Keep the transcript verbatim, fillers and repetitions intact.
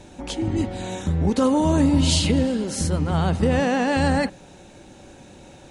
У того исчез навек.